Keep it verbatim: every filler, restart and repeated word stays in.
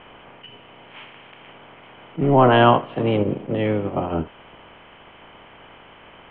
Anyone else? Any new uh,